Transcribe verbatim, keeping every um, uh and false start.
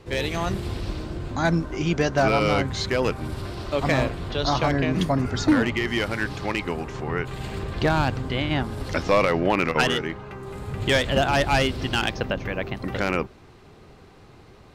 Baiting on? I'm. He bid that. The I'm not, skeleton. Okay, just checking. one hundred twenty percent. I already gave you one hundred twenty gold for it. God damn. I thought I won it already. You're right. I I did not accept that trade. I can't. I'm kind of